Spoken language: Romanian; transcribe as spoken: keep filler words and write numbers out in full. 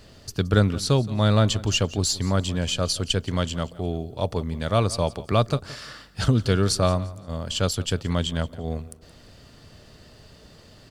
Este brandul său, mai la început și-a pus imaginea și-a asociat imaginea cu apă minerală sau apă plată, iar ulterior s-a, și-a asociat imaginea cu